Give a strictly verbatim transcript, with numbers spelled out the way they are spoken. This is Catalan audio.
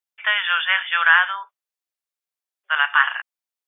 José Jurado de la Parra.